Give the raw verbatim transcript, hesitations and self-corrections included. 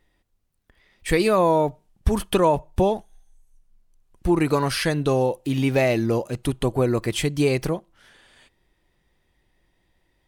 Cioè io purtroppo, pur riconoscendo il livello e tutto quello che c'è dietro,